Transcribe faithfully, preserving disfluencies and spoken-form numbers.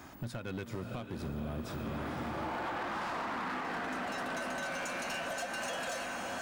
Let's add a litter of puppies in the night.